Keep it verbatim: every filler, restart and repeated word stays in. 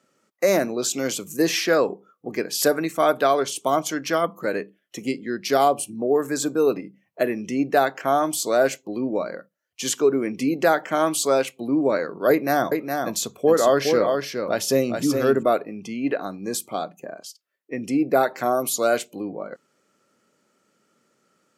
And listeners of this show will get a seventy-five dollars sponsored job credit to get your jobs more visibility at Indeed.com slash Blue Wire. Just go to Indeed.com slash Blue Wire right now, right now and support, and support our, show our show by saying by you saying heard about Indeed on this podcast. Indeed.com slash Blue Wire.